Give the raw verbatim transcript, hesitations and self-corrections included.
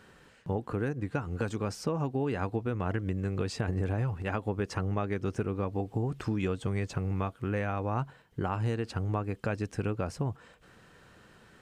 어 그래? 네가 안 가져갔어? 하고 야곱의 말을 믿는 것이 아니라요. 야곱의 장막에도 들어가 보고 두 여종의 장막 레아와 라헬의 장막에까지 들어가서